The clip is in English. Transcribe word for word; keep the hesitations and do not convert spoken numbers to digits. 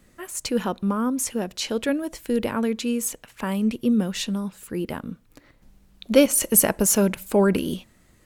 To help moms who have children with food allergies find emotional freedom. This is episode forty,